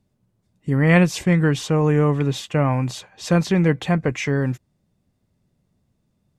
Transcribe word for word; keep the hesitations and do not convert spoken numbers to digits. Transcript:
He ran his fingers slowly over the stones, sensing their temperature and